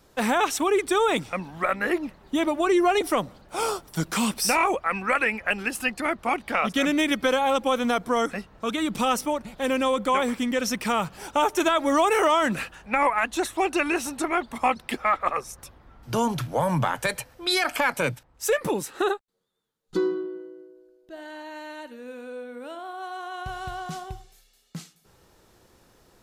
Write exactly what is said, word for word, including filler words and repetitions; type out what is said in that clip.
The house? What are you doing? I'm running. Yeah, but what are you running from? The cops. No, I'm running and listening to our podcast. You're gonna need a better alibi than that, bro. Hey? I'll get your passport, and I know a guy no. who can get us a car. After that, we're on our own. No, I just want to listen to my podcast. Don't wombat it, meerkat it. Simples. Better